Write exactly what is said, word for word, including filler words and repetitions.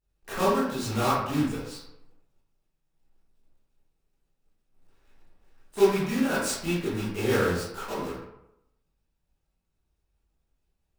Color does not do this. For we do not speak of the air as color,